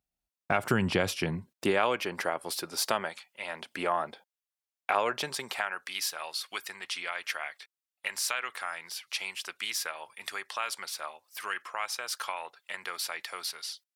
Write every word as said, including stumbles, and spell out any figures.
After ingestion, the allergen travels to the stomach and beyond. Allergens encounter B cells within the G I tract, and cytokines change the B cell into a plasma cell through a process called endocytosis.